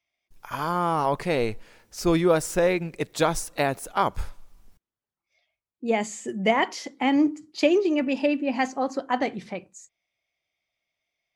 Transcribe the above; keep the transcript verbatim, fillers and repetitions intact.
Ah, okay. So you are saying it just adds up. Yes, that and changing a behavior has also other effects.